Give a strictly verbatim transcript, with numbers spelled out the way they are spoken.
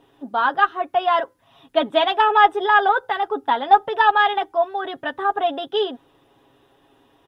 బాగా హట్ అయ్యారు. ఇక జనగామ జిల్లాలో తనకు తలనొప్పిగా మారిన కొమ్మూరి ప్రతాప్ రెడ్డికి